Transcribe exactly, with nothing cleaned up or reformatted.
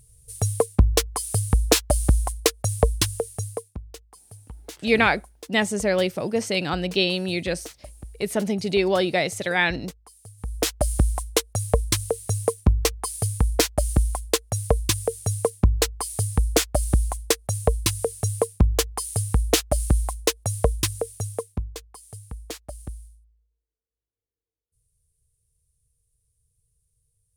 You're not necessarily focusing on the game. You're just, it's something to do while you guys sit around.